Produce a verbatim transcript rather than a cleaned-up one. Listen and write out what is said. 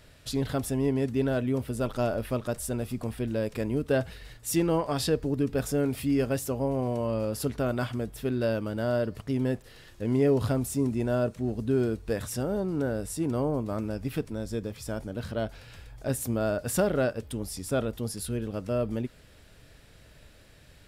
عشرين خمسمية دينار اليوم في الزرقاء فلقة تستنى فيكم في الكانيوتا. سينو عشاء بور دو بيرسون في ريستورون سلطان أحمد في المنار بقيمة مية وخمسين دينار بور دو بيرسون. سينو عندنا ضيفتنا زادة في ساعتنا الأخرى اسمها سارة التونسي. سارة التونسي سهير الغضاب ملك